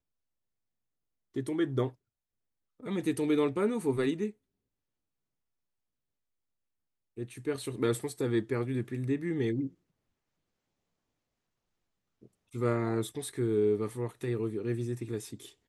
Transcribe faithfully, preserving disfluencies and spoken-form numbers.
T'es tombé dedans. Ah, mais t'es tombé dans le panneau, faut valider. Et tu perds sur. Bah, je pense que t'avais perdu depuis le début, mais oui. Tu vas... Je pense que va falloir que tu ailles réviser tes classiques.